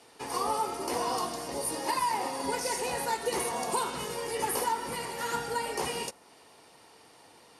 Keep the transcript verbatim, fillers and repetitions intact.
Hey, put your hands like this. Huh? Me, myself, and I blame me.